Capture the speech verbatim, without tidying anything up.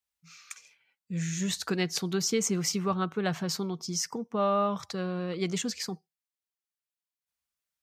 juste connaître son dossier, c'est aussi voir un peu la façon dont il se comporte. Euh, Il y a des choses qui sont